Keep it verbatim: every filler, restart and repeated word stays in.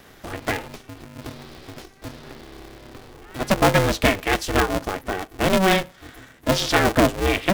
That's a bug in this game. Cats do not look like that. Anyway, this is how it goes. We hit